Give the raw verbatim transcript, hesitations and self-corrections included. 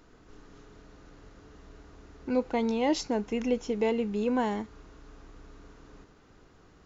ну конечно ты для тебя любимая